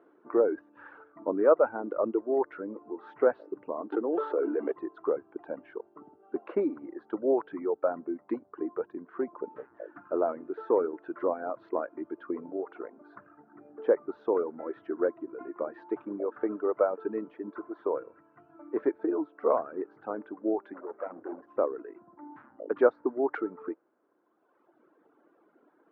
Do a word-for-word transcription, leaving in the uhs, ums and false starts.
growth. On the other hand, underwatering will stress the plant and also limit its growth potential. The key is to water your bamboo deeply but infrequently, allowing the soil to dry out slightly between waterings. Check the soil moisture regularly by sticking your finger about an inch into the soil. If it feels dry, it's time to water your bamboo thoroughly. Adjust the watering frequency.